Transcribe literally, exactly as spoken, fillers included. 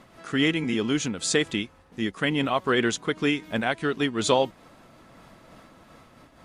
Creating the illusion of safety, the Ukrainian operators quickly and accurately resolved